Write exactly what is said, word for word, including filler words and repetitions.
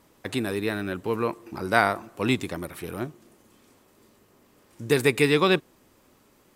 Aquí no dirían en el pueblo, maldad política me refiero, ¿eh? Desde que llegó de